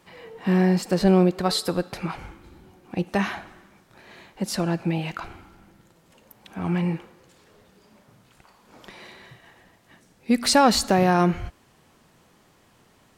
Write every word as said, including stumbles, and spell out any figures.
seda sõnumit vastu võtma. Aitäh, et sa oled meiega. Amen. Üks aasta ja